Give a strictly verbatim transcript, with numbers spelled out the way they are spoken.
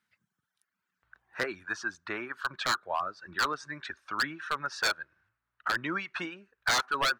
Hey, this is Dave from Turquoise, and you're listening to Three from the Seven. Our new E P, Afterlife